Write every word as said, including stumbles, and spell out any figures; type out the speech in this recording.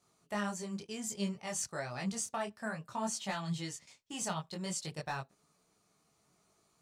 thousand is in escrow, and despite current cost challenges, he's optimistic about